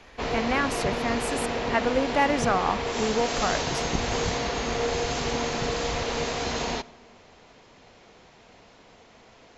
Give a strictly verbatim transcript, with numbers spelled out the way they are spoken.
And now, Sir Francis, I believe that is all. We will part.